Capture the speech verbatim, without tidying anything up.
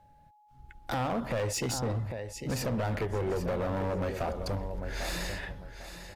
Ah, ok, sì, sì. Ah, okay, sì, mi sì. sembra anche quello bello, non l'ho mai fatto.